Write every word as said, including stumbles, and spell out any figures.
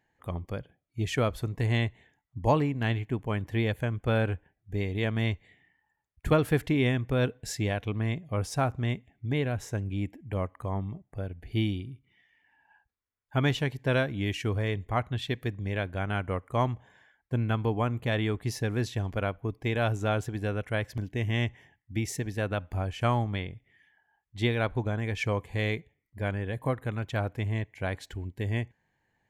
Com पर। ये show आप सुनते हैं बॉली ninety two point three FM पर बे एरिया में, ट्वेल्व फिफ्टी ए एम पर सियाटल में, और साथ में मेरा संगीत डॉट कॉम पर भी। हमेशा की तरह ये शो है इन पार्टनरशिप विद मेरा गाना dot com, the number one karaoke service, जहाँ पर आपको तेरह हज़ार से भी ज़्यादा ट्रैक्स मिलते हैं बीस से भी ज़्यादा भाषाओं में। जी अगर आपको गाने का शौक़ है, गाने रिकॉर्ड करना चाहते हैं, ट्रैक्स ढूंढते हैं,